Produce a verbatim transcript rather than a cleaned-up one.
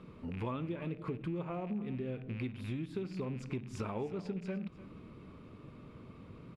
Wollen wir eine Kultur haben, in der gibt Süßes, sonst gibt Saures im Zentrum?